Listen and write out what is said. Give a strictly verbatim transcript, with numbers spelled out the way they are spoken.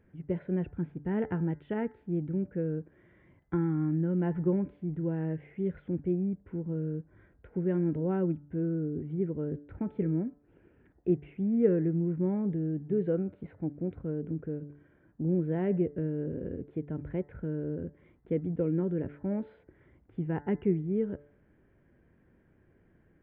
du personnage principal, Ahmad Shah, qui est donc euh, un homme afghan qui doit fuir son pays pour euh, trouver un endroit où il peut vivre euh, tranquillement. Et puis euh, le mouvement de deux hommes qui se rencontrent, euh, donc euh, Gonzague, euh, qui est un prêtre euh, qui habite dans le nord de la France, qui va accueillir